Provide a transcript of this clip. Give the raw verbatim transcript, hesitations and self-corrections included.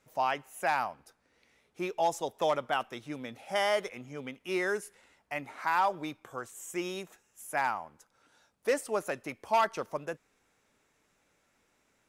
amplified sound. He also thought about the human head and human ears and how we perceive sound. This was a departure from the